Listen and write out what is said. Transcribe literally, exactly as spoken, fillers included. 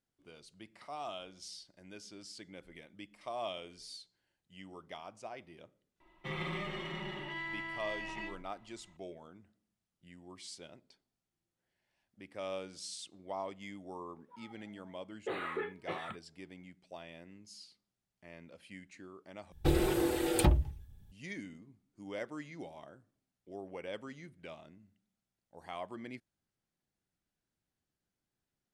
this because, and this is significant, because you were God's idea, because you were not just born, you were sent, because while you were even in your mother's womb, God is giving you plans and a future and a hope. You, whoever you are, or whatever you've done, or however many